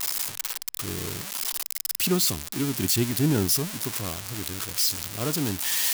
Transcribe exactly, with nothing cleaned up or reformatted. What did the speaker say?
그 필요성 이런 것들이 제기되면서 입법화하게 될 것 같습니다. 말하자면